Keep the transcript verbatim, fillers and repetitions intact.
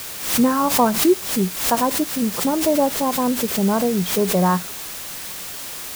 نه آقا هیچی، فقط یه ریسمان پیدا کردم که کنار ریشه درخت.